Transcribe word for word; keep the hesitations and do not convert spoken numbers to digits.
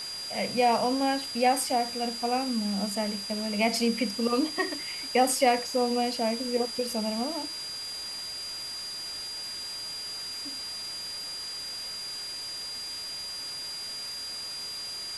E, Ya onlar yaz şarkıları falan mı özellikle böyle? Gerçi Pitbull'un yaz şarkısı olmayan şarkısı yoktur sanırım ama.